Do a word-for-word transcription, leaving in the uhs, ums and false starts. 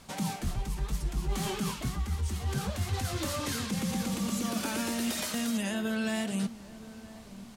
So I am never letting